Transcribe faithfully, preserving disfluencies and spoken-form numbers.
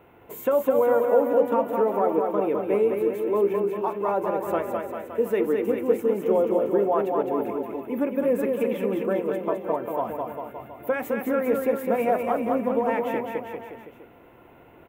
Self-aware, over-the-top thrill ride with plenty of babes, explosions, hot rods, and excitement. This is a ridiculously enjoyable and rewatchable movie, even if it is occasionally brainless popcorn fun. Fast and Furious six may have unbelievable action.